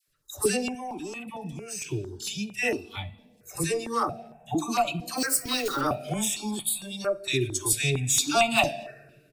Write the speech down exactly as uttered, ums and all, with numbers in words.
小銭のルールの文章を聞いて、はい、小銭は僕がいっかげつまえから音信不通になっている女性に違いない